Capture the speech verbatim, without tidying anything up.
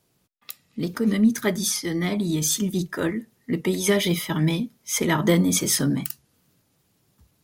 L'économie traditionnelle y est sylvicole, le paysage est fermé, c'est l'Ardenne et ses sommets.